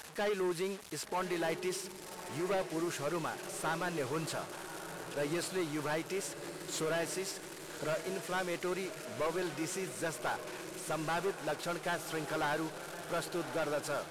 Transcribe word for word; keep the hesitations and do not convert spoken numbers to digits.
Ankylosing spondylitis युवा पुरुषहरूमा सामान्य हुन्छ र यसले युभाइटिस, सोरायसिस र इन्फ्लामेटोरी बाउल डिसिज जस्ता सम्भावित लक्षणका श्रृङ्खलाहरू प्रस्तुत गर्दछ।